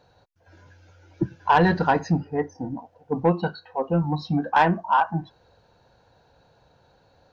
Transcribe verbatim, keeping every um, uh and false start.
Alle dreizehn Kerzen auf der Geburtstagstorte musst du mit einem Atemzug